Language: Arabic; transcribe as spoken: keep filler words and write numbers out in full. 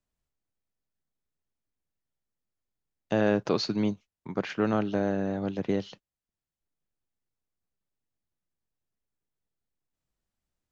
أه تقصد مين؟ برشلونة ولا ولا ريال؟